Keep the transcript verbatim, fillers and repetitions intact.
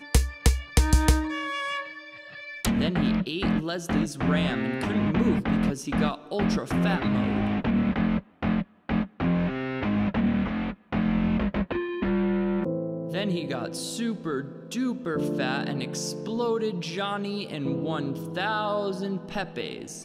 Then he ate Leslie's ram and couldn't move because he got ultra fat mode. Then he got super duper fat and exploded Johnny in one thousand Pepes.